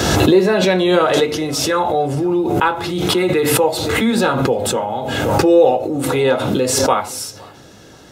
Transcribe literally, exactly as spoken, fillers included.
Les ingénieurs et les cliniciens ont voulu appliquer des forces plus importantes pour ouvrir l'espace.